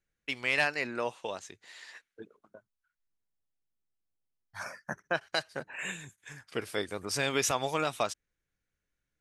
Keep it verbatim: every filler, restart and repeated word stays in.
Primera en el ojo, así. Perfecto, entonces empezamos con la fase.